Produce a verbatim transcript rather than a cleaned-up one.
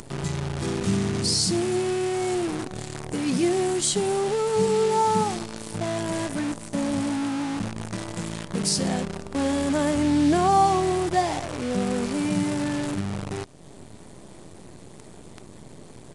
See the usual of everything, except when I know that you're here.